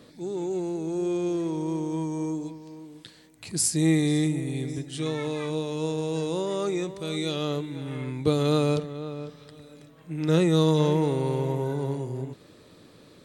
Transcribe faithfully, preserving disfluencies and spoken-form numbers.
کسی جای پیامبر نیام